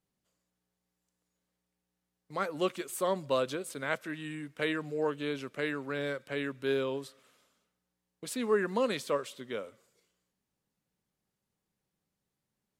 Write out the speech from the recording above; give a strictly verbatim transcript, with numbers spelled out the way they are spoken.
You might look at some budgets, and after you pay your mortgage or pay your rent, pay your bills, we see where your money starts to go.